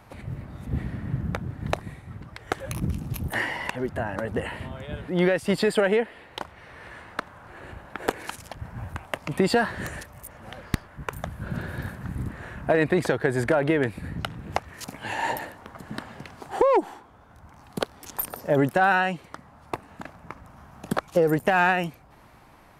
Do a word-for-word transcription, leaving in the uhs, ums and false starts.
Every time, right there. Oh, yeah. You guys teach this right here? You teach that? Nice. I didn't think so because it's God-given. Whew! Every time. Every time.